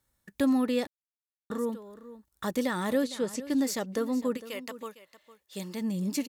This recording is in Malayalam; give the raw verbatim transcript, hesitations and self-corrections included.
ഇരുട്ടുമൂടിയ റൂം, അതിൽ ആരോ ശ്വസിക്കുന്ന ശബ്ദവും കൂടി കേട്ടപ്പോൾ എന്റെ നെഞ്ചിടിച്ചു.